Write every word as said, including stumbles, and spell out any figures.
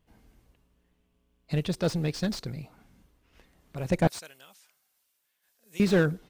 And it just doesn't make sense to me. But I think I've said enough. These are